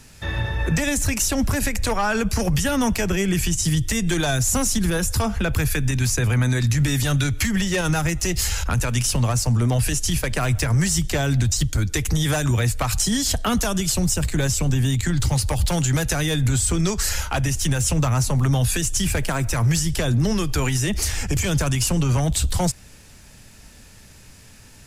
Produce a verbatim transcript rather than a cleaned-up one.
Des restrictions préfectorales pour bien encadrer les festivités de la Saint-Sylvestre. La préfète des Deux-Sèvres, Emmanuelle Dubé, vient de publier un arrêté. Interdiction de rassemblement festif à caractère musical de type Technival ou Rave Party. Interdiction de circulation des véhicules transportant du matériel de sono à destination d'un rassemblement festif à caractère musical non autorisé. Et puis interdiction de vente trans